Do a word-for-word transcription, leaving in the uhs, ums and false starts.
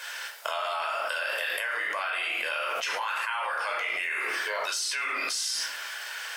uh, and everybody, uh, Juwan Howard hugging you, yeah. the students.